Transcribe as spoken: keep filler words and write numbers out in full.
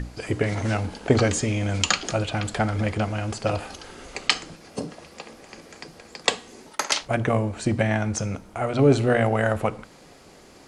aping, you know, things I'd seen, and other times kind of making up my own stuff. I'd go see bands, and I was always very aware of what